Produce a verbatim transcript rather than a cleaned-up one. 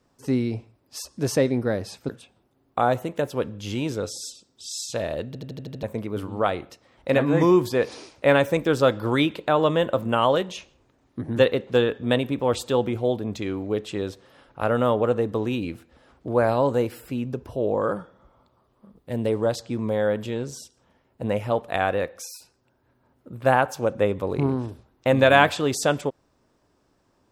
the the saving grace for the church? I think that's what Jesus said. I think it was right. And it moves it. And I think there's a Greek element of knowledge mm-hmm. that it, the many people are still beholden to, which is, I don't know, what do they believe? Well, they feed the poor, and they rescue marriages, and they help addicts. That's what they believe. Mm. And that actually central